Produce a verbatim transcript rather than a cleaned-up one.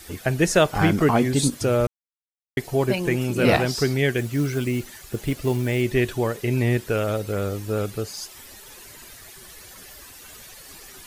And these are pre-produced uh, recorded things, things that yes. are then premiered, and usually the people who made it, who are in it, uh, the the the